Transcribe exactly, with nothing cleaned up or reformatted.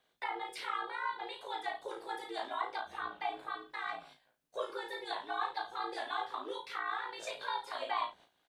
แต่มันช้ามากมันไม่ควรจะคุณควรจะเดือดร้อนกับความเป็นความตายคุณควรจะเดือดร้อนกับความเดือดร้อนของลูกค้าไม่ใช่เพิกเฉยแบบ